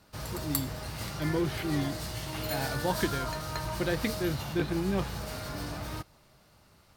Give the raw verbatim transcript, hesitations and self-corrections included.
emotionally uh, evocative, but I think there's there's enough